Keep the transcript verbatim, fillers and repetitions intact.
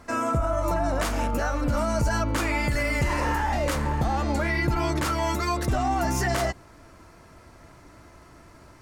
Давно забыли, а мы друг другу кто